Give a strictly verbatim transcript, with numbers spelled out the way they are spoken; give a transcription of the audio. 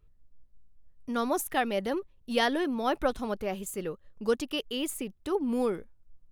নমস্কাৰ মেডাম। ইয়ালৈ মই প্ৰথমতে আহিছিলোঁ, গতিকে এই ছীটটো মোৰ।